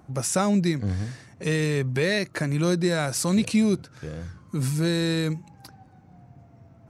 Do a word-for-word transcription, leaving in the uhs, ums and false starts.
בסאונדים, mm-hmm. אה, בק, אני לא יודע, סוניקיוט, okay. ו...